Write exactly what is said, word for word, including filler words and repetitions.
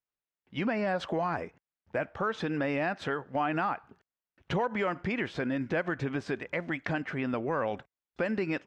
You may ask why. That person may answer, why not? Torbjorn Peterson endeavored to visit every country in the world, spending at